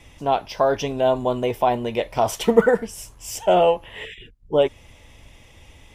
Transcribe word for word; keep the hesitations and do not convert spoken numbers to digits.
not charging them when they finally get customers. So, like,